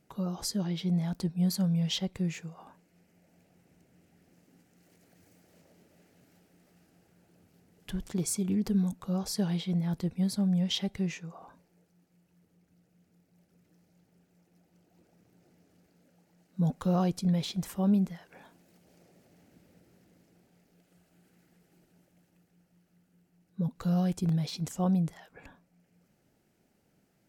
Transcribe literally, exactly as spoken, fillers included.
corps se régénère de mieux en mieux chaque jour. Toutes les cellules de mon corps se régénèrent de mieux en mieux chaque jour. Mon corps est une machine formidable. Mon corps est une machine formidable.